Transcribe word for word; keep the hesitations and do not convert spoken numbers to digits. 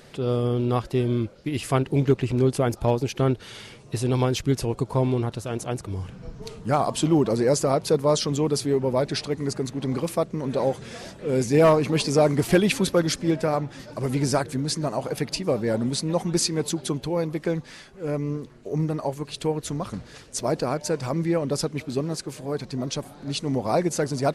Äh, nach dem, wie ich fand, unglücklichen null zu eins Pausenstand ist er nochmal ins Spiel zurückgekommen und hat das eins eins gemacht. Ja, absolut. Also erste Halbzeit war es schon so, dass wir über weite Strecken das ganz gut im Griff hatten und auch äh, sehr, ich möchte sagen, gefällig Fußball gespielt haben. Aber wie gesagt, wir müssen dann auch effektiver werden. Wir müssen noch ein bisschen mehr Zug zum Tor entwickeln, ähm, um dann auch wirklich Tore zu machen. Zweite Halbzeit haben wir, und das hat mich besonders gefreut, hat die Mannschaft nicht nur Moral gezeigt, sondern sie hat